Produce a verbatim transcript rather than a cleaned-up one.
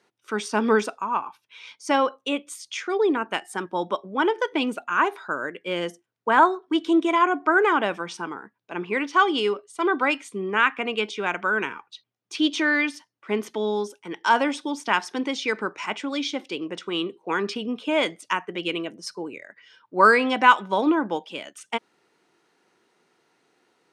for summers off. So it's truly not that simple. But one of the things I've heard is, well, we can get out of burnout over summer. But I'm here to tell you, summer break's not going to get you out of burnout. Teachers, principals, and other school staff spent this year perpetually shifting between quarantined kids at the beginning of the school year, worrying about vulnerable kids, and